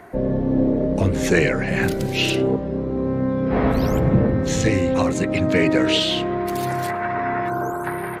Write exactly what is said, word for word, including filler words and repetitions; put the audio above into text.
on their hands. They are the invaders.